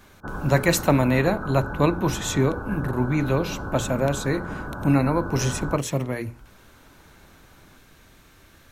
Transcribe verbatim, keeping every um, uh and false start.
D'aquesta manera, l'actual posició Rubí dos passarà a ser una nova posició per servei.